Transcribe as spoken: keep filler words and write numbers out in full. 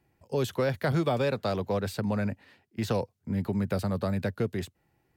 Olisiko ehkä hyvä vertailukohde semmoinen iso, niin kuin mitä sanotaan, niitä köpis